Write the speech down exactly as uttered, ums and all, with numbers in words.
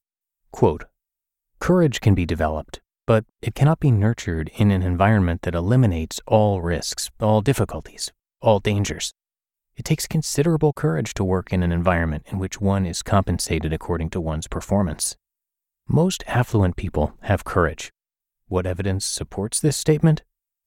Quote, "Courage can be developed, but it cannot be nurtured in an environment that eliminates all risks, all difficulties, all dangers. It takes considerable courage to work in an environment in which one is compensated according to one's performance. Most affluent people have courage. What evidence supports this statement?